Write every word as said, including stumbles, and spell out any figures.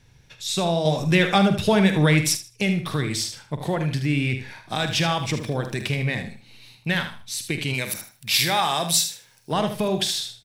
saw their unemployment rates increase, according to the uh, jobs report that came in. Now, speaking of jobs, a lot of folks